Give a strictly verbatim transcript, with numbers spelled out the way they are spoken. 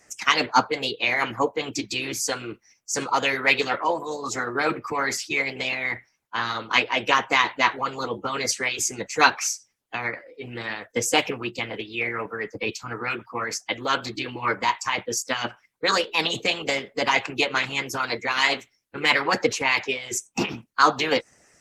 it's kind of up in the air. I'm hoping to do some some other regular ovals or road course here and there. Um, I, I got that that one little bonus race in the trucks or in the, the second weekend of the year over at the Daytona Road Course. I'd love to do more of that type of stuff. Really anything that, that I can get my hands on to drive, no matter what the track is, I'll do it.